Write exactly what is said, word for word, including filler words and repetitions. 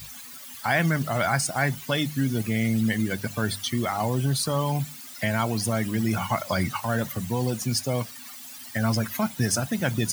I remember I, I played through the game maybe like the first two hours or so, and I was like really hard, like hard up for bullets and stuff. And I was like, fuck this. I think I did